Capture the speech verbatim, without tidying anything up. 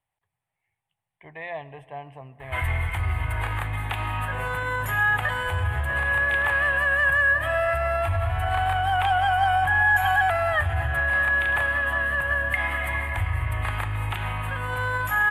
Today I understand something I didn't